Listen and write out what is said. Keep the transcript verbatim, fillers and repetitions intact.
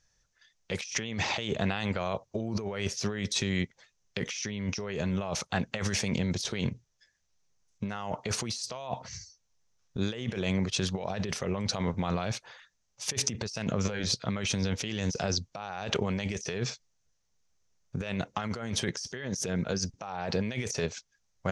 extreme hate and anger, all the way through to extreme joy and love and everything in between. Now, if we start labeling, which is what I did for a long time of my life, fifty percent of those emotions and feelings as bad or negative, then I'm going to experience them as bad and negative.